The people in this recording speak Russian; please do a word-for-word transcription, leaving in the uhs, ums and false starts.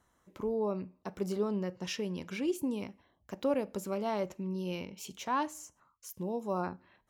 про определенное отношение к жизни, которое позволяет мне сейчас снова